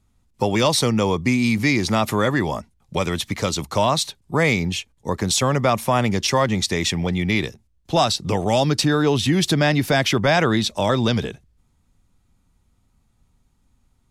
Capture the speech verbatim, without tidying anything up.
But we also know a B E V is not for everyone, whether it's because of cost, range, or concern about finding a charging station when you need it. Plus, the raw materials used to manufacture batteries are limited.